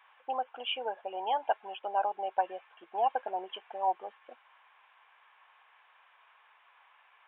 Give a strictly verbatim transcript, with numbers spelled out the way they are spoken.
одним из ключевых элементов международной повестки дня в экономической области.